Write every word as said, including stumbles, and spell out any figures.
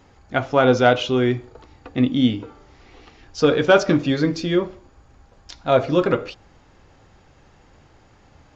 F flat is actually an E. So if that's confusing to you, uh, if you look at a